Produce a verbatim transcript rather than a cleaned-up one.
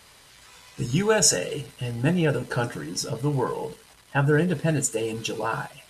The U S A and many other countries of the world have their Independence Day in July.